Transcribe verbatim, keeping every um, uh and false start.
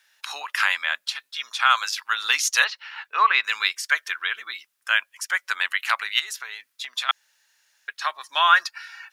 report came out. Jim Chalmers released it earlier than we expected, really. We don't expect them every couple of years, but Jim Chalmers top of mind.